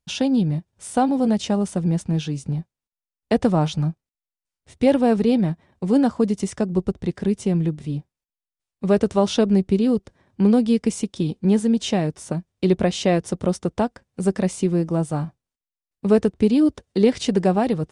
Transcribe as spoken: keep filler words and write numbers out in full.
отношениями с самого начала совместной жизни. Это важно. В первое время вы находитесь как бы под прикрытием любви. В этот волшебный период многие косяки не замечаются или прощаются просто так, за красивые глаза. В этот период легче договариваться,